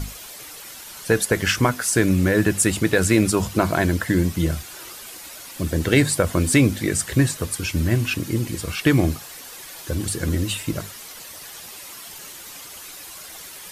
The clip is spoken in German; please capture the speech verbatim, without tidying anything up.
Selbst der Geschmackssinn meldet sich mit der Sehnsucht nach einem kühlen Bier. Und wenn Drews davon singt, wie es knistert zwischen Menschen in dieser Stimmung, dann muss er mir nicht viel.